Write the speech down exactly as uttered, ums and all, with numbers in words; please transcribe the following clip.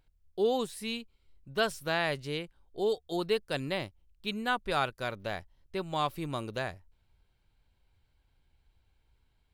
ओह् उस्सी दसदा ऐ जे ओह् ओह्‌दे कन्नै किन्ना प्यार करदा ऐ ते माफी मंगदा ऐ।